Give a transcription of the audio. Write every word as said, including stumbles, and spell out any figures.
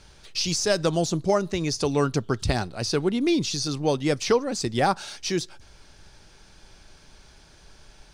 She said, the most important thing is to learn to pretend. I said, what do you mean? She says, well, do you have children? I said, yeah. She was...